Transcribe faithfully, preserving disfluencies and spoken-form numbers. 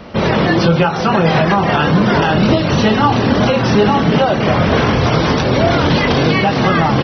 Ce garçon est vraiment un, un excellent, excellent pilote. quatre-vingts.